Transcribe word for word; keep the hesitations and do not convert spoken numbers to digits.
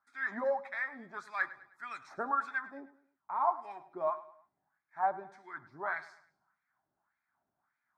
Are you okay? You just like feeling tremors and everything? I woke up having to address